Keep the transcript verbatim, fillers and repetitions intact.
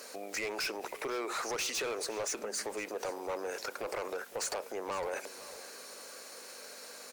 większym, których właścicielem są Lasy Państwowe i my tam mamy tak naprawdę ostatnie małe